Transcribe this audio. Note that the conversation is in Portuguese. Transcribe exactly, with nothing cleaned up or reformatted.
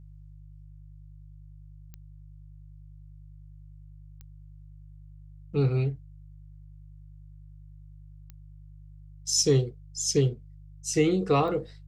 Uhum. Sim, sim. Sim, claro.